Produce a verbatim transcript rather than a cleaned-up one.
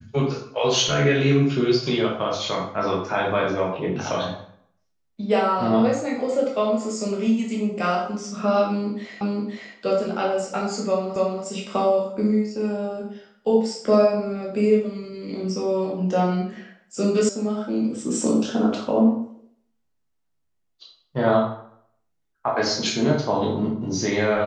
Gut, Aussteigerleben führst du ja fast schon. Also teilweise auf jeden Fall. Ja, aber Ja. weißt du, mein großer Traum ist es, so einen riesigen Garten zu haben, dort dann alles anzubauen, was ich brauche. Gemüse, Obstbäume, Beeren und so. Und dann so ein bisschen machen. Das ist so ein kleiner Traum. Ja, aber es ist ein schöner Traum und ein sehr